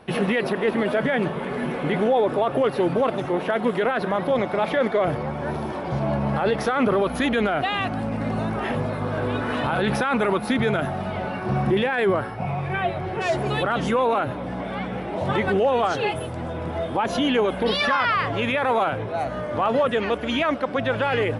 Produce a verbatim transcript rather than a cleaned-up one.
Судья Сергей Семенович Собянин, Беглова, Колокольцева, Бортникова, Шойгу, Герасим, Антонов, Крашенко, Александрова, Цыбина, Александрова, Цыбина, Беляева, Воробьева, Беглова, Васильева, Турчак, Неверова, Володин, Матвиенко поддержали.